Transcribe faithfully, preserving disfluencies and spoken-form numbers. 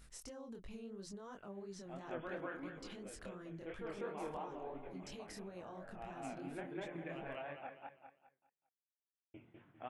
Still, the pain was not always of that intense kind that precludes thought and takes away all capacity for enjoyment.